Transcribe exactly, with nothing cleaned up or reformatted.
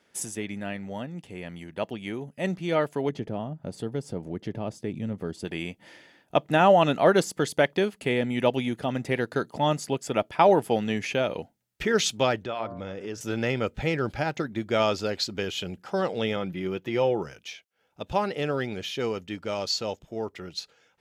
This is eighty-nine point one K M U W, N P R for Wichita, a service of Wichita State University. Up now on An Artist's Perspective, K M U W commentator Kurt Klontz looks at a powerful new show. Pierced by Dogma is the name of painter Patrick Dugas' exhibition currently on view at the Ulrich. Upon entering the show of Dugas' self-portraits,